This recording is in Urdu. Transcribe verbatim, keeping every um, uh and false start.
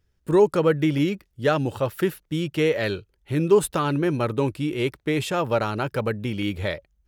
پرو کبڈی لیگ یا مخفف پی کے ایل ہندوستان میں مردوں کی ایک پیشہ ورانہ کبڈی لیگ ہے۔